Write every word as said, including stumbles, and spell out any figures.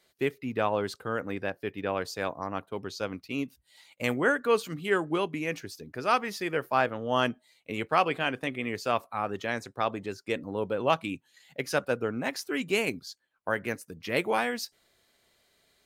fifty dollars currently, that fifty dollars sale on October seventeenth. And where it goes from here will be interesting because obviously they're five and one, and you're probably kind of thinking to yourself, ah, the Giants are probably just getting a little bit lucky, except that their next three games are against the Jaguars,